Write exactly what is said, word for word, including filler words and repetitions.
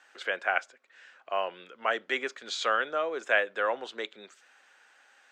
It's fantastic. Um, my biggest concern, though, is that they're almost making